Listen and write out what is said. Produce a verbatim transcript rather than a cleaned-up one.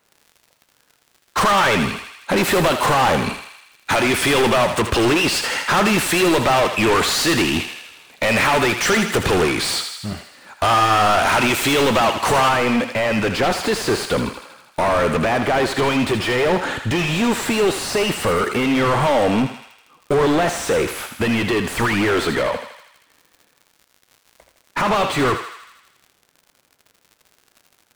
Crime. How do you feel about crime? How do you feel about the police? How do you feel about your city and how they treat the police? Hmm. Uh, how do you feel about crime and the justice system? Are the bad guys going to jail? Do you feel safer in your home or less safe than you did three years ago? How about your